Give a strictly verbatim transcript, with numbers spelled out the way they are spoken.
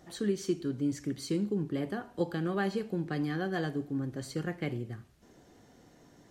Cap sol·licitud d'inscripció incompleta o que no vagi acompanyada de la documentació requerida.